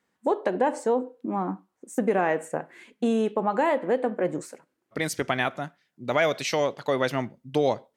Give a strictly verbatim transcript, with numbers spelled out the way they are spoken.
Вот тогда все собирается. И помогает в этом продюсер. В принципе, понятно. Давай вот еще такой возьмем до